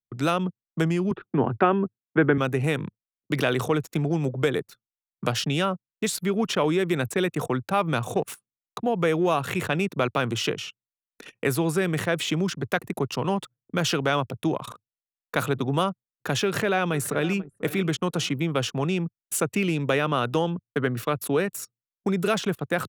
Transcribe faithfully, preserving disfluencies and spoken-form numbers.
גודלם, במהירות תנועתם ובמדיהם, בגלל יכולת תמרון מוגבלת. והשנייה, יש סבירות שהאויב ינצל את יכולתיו מהחוף, כמו באירוע הכי חנית ב-אלפיים ושש. אזור זה מחייב שימוש בטקטיקות שונות מאשר בים הפתוח. כך לדוגמה, כאשר חיל הים הישראלי הפעיל בשנות ה-שבעים וה-שמונים סטילים בים האדום ובמפרץ סואץ, הוא נדרש לפתח